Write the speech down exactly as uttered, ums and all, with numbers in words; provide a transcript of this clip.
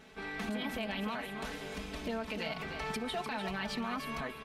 人生がいます。というわけで自己紹介お願いします。はい、